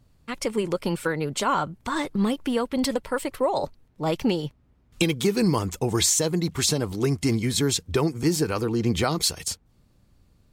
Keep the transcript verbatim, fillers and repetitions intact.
Actively looking for a new job, but might be open to the perfect role, like me. In a given month, over seventy percent of LinkedIn users don't visit other leading job sites.